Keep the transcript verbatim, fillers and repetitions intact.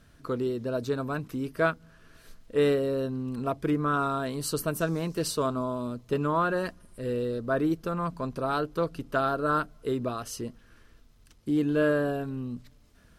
quelli della Genova antica. E la prima in sostanzialmente sono tenore, eh, baritono, contralto, chitarra e i bassi. Il,